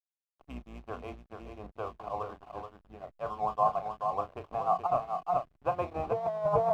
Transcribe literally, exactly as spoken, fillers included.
T Vs are getting so colored, colored, you know, everyone's on like one dollar kick now. I don't know. I don't. Does that make any sense?